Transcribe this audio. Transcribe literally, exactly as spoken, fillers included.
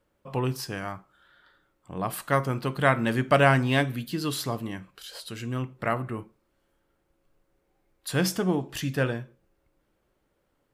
policie. Lavka tentokrát nevypadá nijak vítězoslavně, přestože měl pravdu. Co je s tebou, příteli?